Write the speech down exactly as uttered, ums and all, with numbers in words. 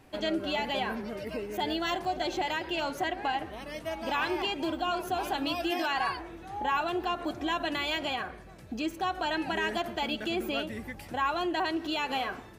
आयोजन किया गया। शनिवार को दशहरा के अवसर पर ग्राम के दुर्गा उत्सव समिति द्वारा रावण का पुतला बनाया गया, जिसका परंपरागत तरीके से रावण दहन किया गया।